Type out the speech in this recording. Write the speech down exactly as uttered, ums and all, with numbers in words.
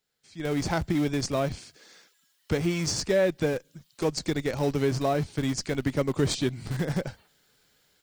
You know, he's happy with his life, but he's scared that God's going to get hold of his life and he's going to become a Christian.